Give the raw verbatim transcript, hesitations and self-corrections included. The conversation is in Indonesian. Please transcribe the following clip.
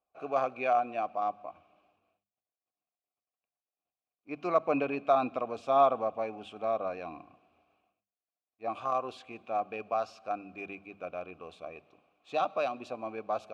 kebahagiaannya apa-apa. Itulah penderitaan terbesar Bapak Ibu Saudara yang yang harus kita bebaskan diri kita dari dosa itu. Siapa yang bisa membebaskan